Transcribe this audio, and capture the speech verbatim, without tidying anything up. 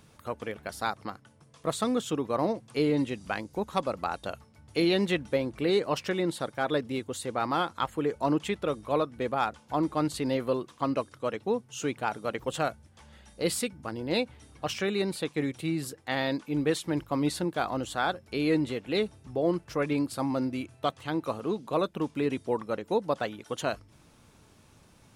खकुरेलका साथमा। प्रसङ्ग सुरु गरौं एएनजेड ब्याङ्कको खबरबाट। एएनजेड ब्याङ्कले अस्ट्रेलियन सरकारलाई दिएको सेवामा आफूले अनुचित र गलत व्यवहार अनकन्सिनेबल कन्डक्ट गरेको स्वीकार गरेको छ। एसिक भनिने अस्ट्रेलियन सेक्युरिटिज एन्ड इन्भेस्टमेन्ट कमिसनका अनुसार एएनजेडले बोन्ड ट्रेडिङ सम्बन्धी तथ्याङ्कहरू गलत रूपले रिपोर्ट गरेको बताइएको छ।